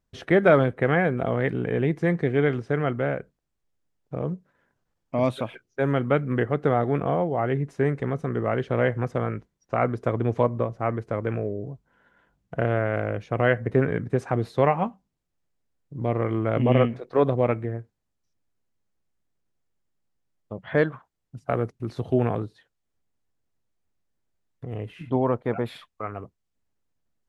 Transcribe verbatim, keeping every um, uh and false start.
مش كده كمان، او ال- الهيت سينك غير الثيرمال باد. تمام. اه صح. الثيرمال باد بيحط معجون اه، وعليه هيت سينك مثلا، بيبقى عليه شرايح مثلا، ساعات بيستخدموا فضة، ساعات بيستخدموا آه شرايح بتن... بتسحب السرعة بره ال... بره، امم. بتطردها بره الجهاز. طب حلو. بتسحب السخونة قصدي. ماشي. دورك يا باشا. شكرا. انا بقى